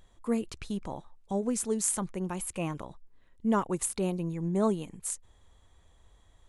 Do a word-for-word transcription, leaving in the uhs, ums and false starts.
Great people always lose something by scandal, notwithstanding your millions.